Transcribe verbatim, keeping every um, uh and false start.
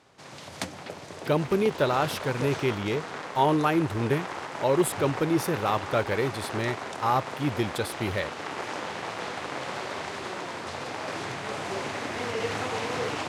Company تلاش کرنے کے لیے آن لائن ڈھونڈیں اور اس کمپنی سے رابطہ کریں جس میں آپ کی دلچسپی ہے۔